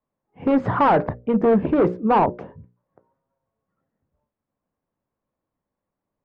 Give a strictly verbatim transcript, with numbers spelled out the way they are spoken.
his heart into his mouth.